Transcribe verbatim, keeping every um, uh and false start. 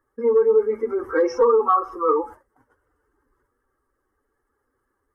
ఎవరెవరైతే మీరు క్రైస్తవులు మారుస్తున్నారో